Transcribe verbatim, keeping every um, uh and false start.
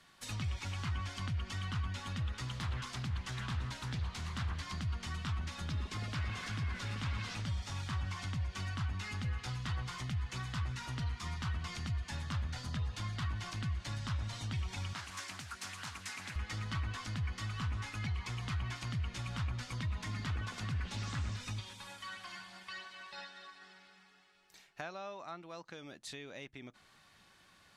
Hello and welcome to A P Mac